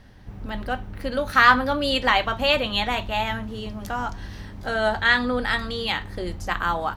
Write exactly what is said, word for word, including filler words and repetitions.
มันก็คือลูกค้ามันก็มีหลายประเภทอย่างเงี้ยแหละแกบางทีมันก็เอออ้างนู่นอ้างนี่อ่ะคือจะเอาอ่ะ